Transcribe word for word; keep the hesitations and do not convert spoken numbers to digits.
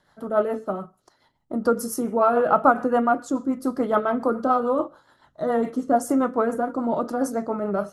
naturaleza. Entonces, igual, aparte de Machu Picchu que ya me han contado, eh, quizás sí me puedes dar como otras recomendaciones.